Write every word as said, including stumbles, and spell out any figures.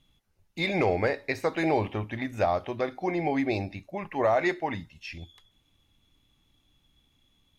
Il nome è stato inoltre utilizzato da alcuni movimenti culturali e politici.